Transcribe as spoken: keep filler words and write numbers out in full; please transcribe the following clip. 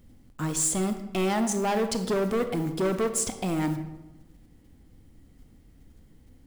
I sent Anne's letter to Gilbert and Gilbert's to Anne.